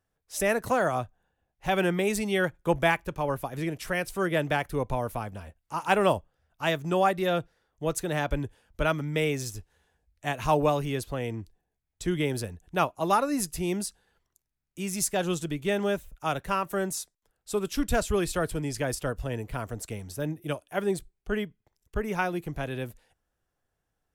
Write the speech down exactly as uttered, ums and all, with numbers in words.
Santa Clara, have an amazing year, go back to Power Five. He's going to transfer again back to a Power Five nine. I, I don't know. I have no idea what's going to happen, but I'm amazed at how well he is playing two games in. Now, a lot of these teams, easy schedules to begin with, out of conference. So the true test really starts when these guys start playing in conference games. Then, you know, everything's pretty, pretty highly competitive.